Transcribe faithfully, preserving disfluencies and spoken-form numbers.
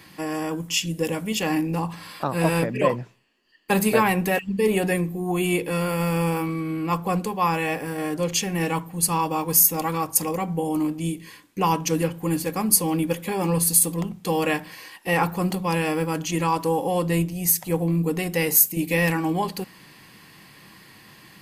eh, uccidere a vicenda, Ah, ok, eh, però bene. Bene. praticamente era un periodo in cui ehm, a quanto pare eh, Dolce Nera accusava questa ragazza, Laura Bono, di plagio di alcune sue canzoni perché avevano lo stesso produttore e a quanto pare aveva girato o dei dischi o comunque dei testi che erano molto